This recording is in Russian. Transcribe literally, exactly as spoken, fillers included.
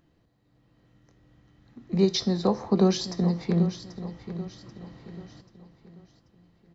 вечный зов художественный фильм